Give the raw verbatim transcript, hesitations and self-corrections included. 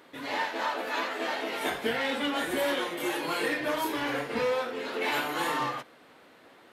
There's a